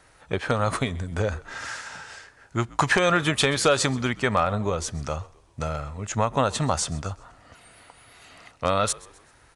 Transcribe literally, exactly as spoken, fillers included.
표현하고 있는데 그, 그 표현을 좀 재밌어 하시는 분들이 꽤 많은 것 같습니다. 네, 오늘 주말권 아침 맞습니다. 아,